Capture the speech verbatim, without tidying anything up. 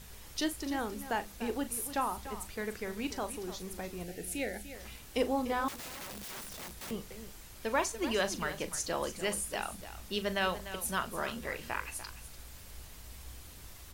just announced that it would stop its peer-to-peer retail solutions by the end of this year. It will now... The rest of the U S market still exists, though, even though it's not growing very fast.